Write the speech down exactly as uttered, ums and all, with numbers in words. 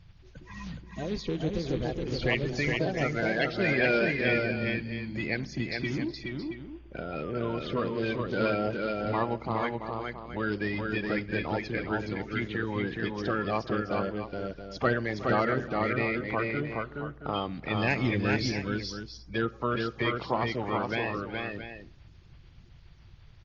Stranger Things are bad. Stranger Things are bad. Actually, uh, in, in the M C two, uh, little short-lived uh, Marvel comic where they did like an alternate version of the future where it started off with uh, Spider-Man's daughter, Mayday Parker. Um, in that universe, their first big crossover event.